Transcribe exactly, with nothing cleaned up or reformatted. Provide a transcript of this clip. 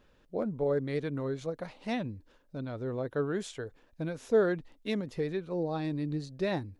One boy made a noise like a hen, another like a rooster, and a third imitated a lion in his den.